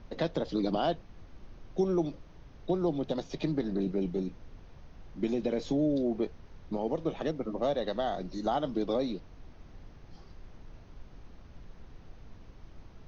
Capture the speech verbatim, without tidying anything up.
دكاتره في الجامعات كلهم كلهم متمسكين بال بال بال, بال باللي درسوه ب... ما هو برضه الحاجات بتتغير يا جماعه، العالم بيتغير.